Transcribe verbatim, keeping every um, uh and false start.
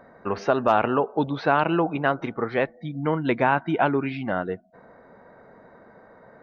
o salvarlo o usarlo in altri progetti non legati all'originale.